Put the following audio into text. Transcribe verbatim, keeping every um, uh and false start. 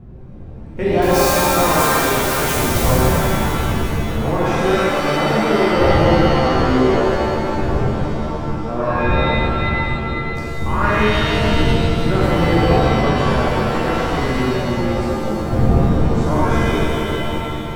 Hey guys, I want to share